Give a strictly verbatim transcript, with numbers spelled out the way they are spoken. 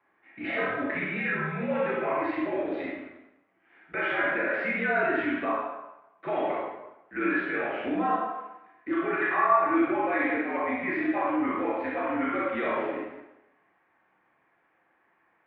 Ich gucke jede Mode participantes. باش عندك s'il y a un résultat contre le l'espérance roumain, يقول لك ah le vote a été trafiqué, c'est pas tout le vote, c'est pas tout le peuple qui a voté.